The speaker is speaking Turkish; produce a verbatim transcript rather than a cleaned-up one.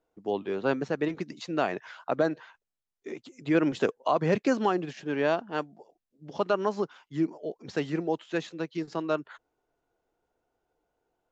gibi oluyor. Zaten mesela benimki için de aynı. Abi ben e, diyorum işte abi herkes mi aynı düşünür ya? Yani bu, bu kadar nasıl yirmi, o, mesela yirmi otuz yaşındaki insanların